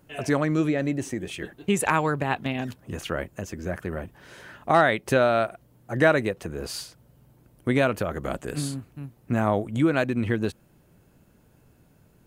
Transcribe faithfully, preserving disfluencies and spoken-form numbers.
That's the only movie I need to see this year. He's our Batman. That's right. That's exactly right. All right. Uh, I got to get to this. We got to talk about this. Mm-hmm. Now, you and I didn't hear this